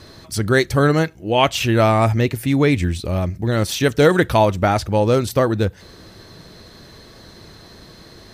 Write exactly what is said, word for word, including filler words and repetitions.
It's a great tournament. Watch it, uh, make a few wagers. Uh, we're going to shift over to college basketball, though, and start with the